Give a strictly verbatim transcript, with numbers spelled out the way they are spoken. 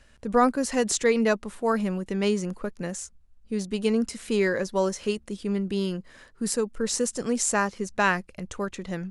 The bronco's head straightened out before him with amazing quickness. He was beginning to fear as well as hate the human being who so persistently sat his back and tortured him.